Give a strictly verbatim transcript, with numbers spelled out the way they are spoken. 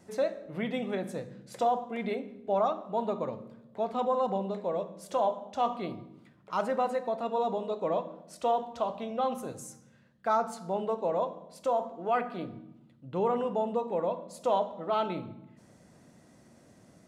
reading হয়েছে stop reading পড়া বন্ধ করো কথা বলা বন্ধ করো স্টপ টকিং আজে বাজে কথা বলা বন্ধ করো স্টপ টকিং ননসেন্স কাজ বন্ধ করো স্টপ ওয়ার্কিং দৌড়ানো বন্ধ করো স্টপ রানিং